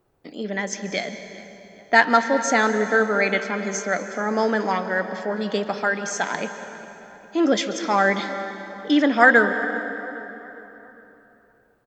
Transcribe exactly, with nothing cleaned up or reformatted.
even as he did. That muffled sound reverberated from his throat for a moment longer before he gave a hearty sigh. English was hard, even harder